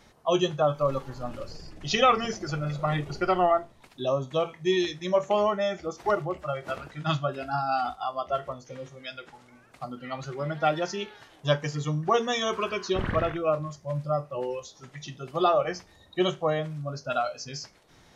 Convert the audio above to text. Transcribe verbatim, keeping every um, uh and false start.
ahuyentar todo lo que son los Ishirornis, que son esos pajaritos que te roban, los dimorfodones, los cuervos, para evitar que nos vayan a, a matar cuando estemos durmiendo, cuando tengamos el buen metal y así, ya que este es un buen medio de protección para ayudarnos contra todos estos bichitos voladores que nos pueden molestar a veces.